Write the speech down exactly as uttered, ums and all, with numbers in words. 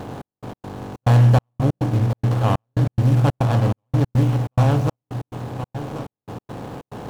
Ein Samu im Zentralen lieferte eine neue Sichtweise